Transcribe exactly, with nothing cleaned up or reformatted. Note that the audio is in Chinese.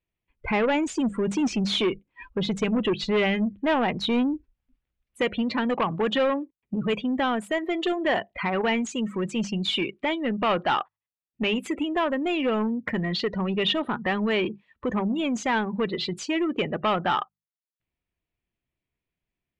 台湾幸福进行曲，我是节目主持人廖婉君。在平常的广播中，你会听到三分钟的台湾幸福进行曲单元报道，每一次听到的内容可能是同一个受访单位不同面向或者是切入点的报道。